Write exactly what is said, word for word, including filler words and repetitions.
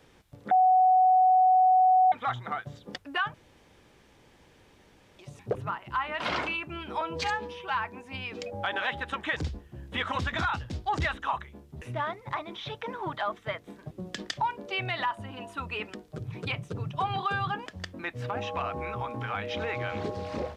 Flaschenhals. Dann zwei Eier geben und dann schlagen Sie. Eine rechte zum Kinn, vier kurze gerade und erst groggy. Dann einen schicken Hut aufsetzen. Und die Melasse hinzugeben. Jetzt gut umrühren. Mit zwei Spaten und drei Schlägern.